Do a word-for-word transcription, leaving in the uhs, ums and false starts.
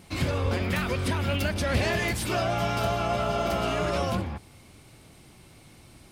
And now it's time to let your head explode.